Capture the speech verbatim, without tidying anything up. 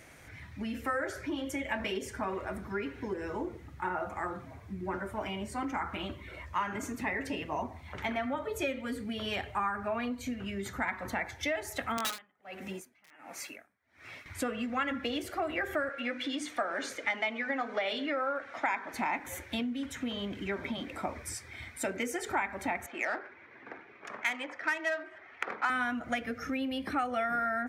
We first painted a base coat of Greek blue of our wonderful Annie Sloan chalk paint on this entire table. And then what we did was we are going to use Crackle-Tex just on like these panels here. So you want to base coat your fir your piece first, and then you're going to lay your Crackle-Tex in between your paint coats. So this is Crackle-Tex here, and it's kind of um, like a creamy color.